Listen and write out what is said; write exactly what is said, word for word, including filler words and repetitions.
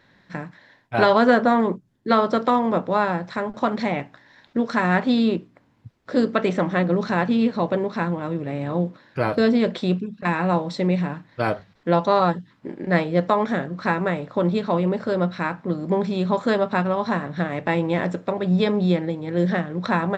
ค่ะเราก็ครับจะต้องเราจะต้องแบบว่าทั้งคอนแทคลูกค้าที่คือปฏิสัมพันธ์กับลูกค้าที่เขาเป็นลูกค้าของเราอยู่แล้วเพื่อที่ครับจะคีปลูกค้าเราใช่ไหมคะครับแล้วก็ไหนจะต้องหาลูกค้าใหม่คนที่เขายังไม่เคยมาพักหรือบางทีเขาเคยมาพักแล้วก็ห่างหายไปอย่างเงี้ยอาจจะต้องไปเยี่ยมเยียนอะไรเงี้ยหรือหาลูกค้าใหม่